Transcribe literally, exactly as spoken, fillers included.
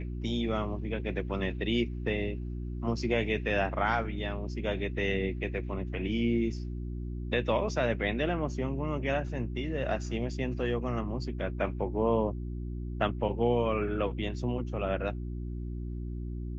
activa, música que te pone triste, música que te da rabia, música que te, que te pone feliz, de todo, o sea, depende de la emoción que uno quiera sentir, de- así me siento yo con la música, tampoco, tampoco lo pienso mucho, la verdad.